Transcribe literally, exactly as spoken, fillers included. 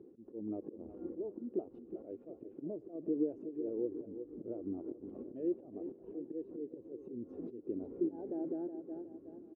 Loc îmi place, ai foarte frumos, dar trebuia să fie oricum rar natul. Merita, mă. Trebuie să să simți ce tine. Da, da, da, da, da.